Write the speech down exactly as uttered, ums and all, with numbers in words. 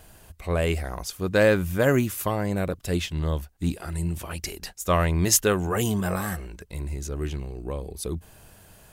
Playhouse for their very fine adaptation of The Uninvited, starring Mister Ray Milland in his original role. So